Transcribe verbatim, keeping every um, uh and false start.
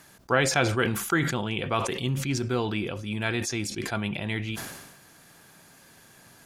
Bryce has written frequently about the infeasibility of the United States becoming energy